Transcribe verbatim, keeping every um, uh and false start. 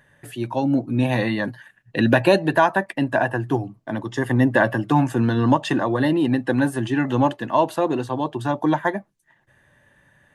في قومه نهائيا. الباكات بتاعتك انت قتلتهم، انا كنت شايف ان انت قتلتهم في من الماتش الاولاني، ان انت منزل جيرارد مارتن اه بسبب الاصابات وبسبب كل حاجه،